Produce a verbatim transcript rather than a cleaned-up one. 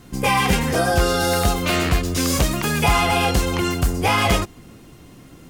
Daddy Cool. Daddy, Daddy.